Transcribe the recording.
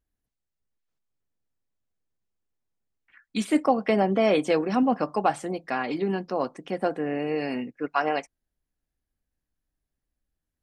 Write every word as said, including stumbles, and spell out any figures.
있을 것 같긴 한데 이제 우리 한번 겪어봤으니까 인류는 또 어떻게 해서든 그 방향을